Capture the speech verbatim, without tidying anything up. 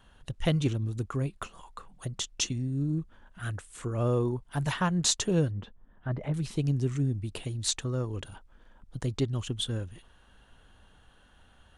The pendulum of the great clock went to and fro, and the hands turned, and everything in the room became still older, but they did not observe it.